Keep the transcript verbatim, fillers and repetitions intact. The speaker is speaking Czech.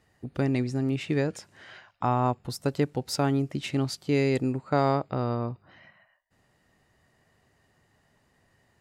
úplně nejvýznamnější věc. A v podstatě popsání té činnosti je jednoduchá.